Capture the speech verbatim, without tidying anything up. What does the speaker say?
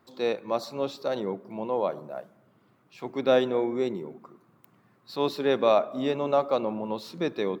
そしてマスの下に置く者はいない。食台の上に置く。そうすれば家の中のものすべてを